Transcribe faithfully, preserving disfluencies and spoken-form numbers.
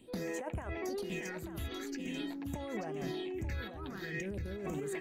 Check out the Forerunner. Durability is